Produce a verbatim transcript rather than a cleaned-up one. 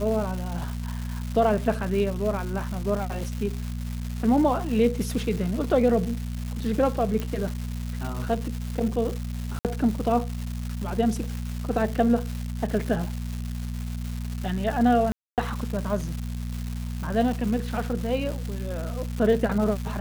بدور على بدور على فراخ عاديه، بدور على لحمه، بدور على ستيك. المهم لقيت السوشي قدامي، قلت اجربه، كنتش جربته قبل كده. اه خدت كام قطعه خدت كام قطعه وبعدين مسكت القطعه الكامله اكلتها. يعني انا وانا كنت بتعذب. بعدين ما كملتش عشر دقايق واضطريت يعني اروح